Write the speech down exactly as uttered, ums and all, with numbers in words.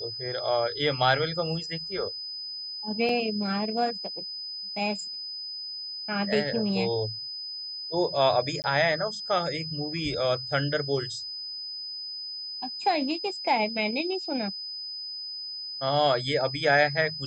तो फिर और ये मार्वल का मूवीज देखती हो? अरे मार्वल बेस्ट। हाँ ए, देखी हुई है। वो तो अ, अभी आया है ना उसका एक मूवी थंडर बोल्ट्स। अच्छा ये किसका है, मैंने नहीं सुना। हाँ ये अभी आया है कुछ